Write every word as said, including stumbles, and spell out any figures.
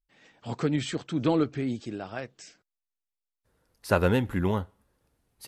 reconnu surtout dans le pays qui l'arrête. Ça va même plus loin.